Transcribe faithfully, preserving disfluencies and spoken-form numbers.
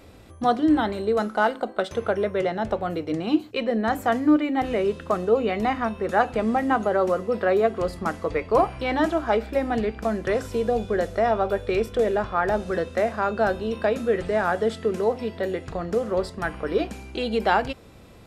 ಮೊದಲು ನಾನಿಲ್ಲಿ ಒಂದು ಕಾಲು ಕಪ್ ಅಷ್ಟು ಕಡಲೆಬೇಳೆನ ತಗೊಂಡಿದ್ದೀನಿ. ಇದನ್ನ ಸಣ್ಣೂರಿನಲ್ಲೇ ಇಟ್ಕೊಂಡು ಎಣ್ಣೆ ಹಾಕ್ದಿರ ಕೆಂಬಣ್ಣ ಬರೋವರೆಗೂ ಡ್ರೈ ಆಗಿ ರೋಸ್ಟ್ ಮಾಡ್ಕೋಬೇಕು. ಏನಾದ್ರೂ ಹೈ ಫ್ಲೇಮ್ ಅಲ್ಲಿ ಇಟ್ಕೊಂಡ್ರೆ ಸೀದೋಗ್ಬಿಡುತ್ತೆ, ಅವಾಗ ಟೇಸ್ಟ್ ಎಲ್ಲ ಹಾಳಾಗ್ಬಿಡುತ್ತೆ. ಹಾಗಾಗಿ ಕೈ ಬಿಡದೆ ಆದಷ್ಟು ಲೋ ಹೀಟ್ ಅಲ್ಲಿ ಇಟ್ಕೊಂಡು ರೋಸ್ಟ್ ಮಾಡ್ಕೊಳ್ಳಿ. ಈಗ ಇದಾಗಿ